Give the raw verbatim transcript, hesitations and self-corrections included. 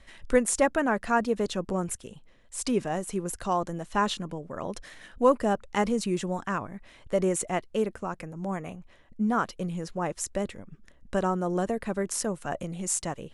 Prince Stepan Arkadyevich Oblonsky, Steva as he was called in the fashionable world, woke up at his usual hour, that is, at eight o'clock in the morning, not in his wife's bedroom, but on the leather-covered sofa in his study.